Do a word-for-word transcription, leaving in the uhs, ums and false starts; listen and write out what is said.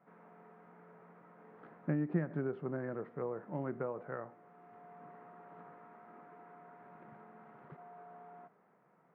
And you can't do this with any other filler, only Belotero.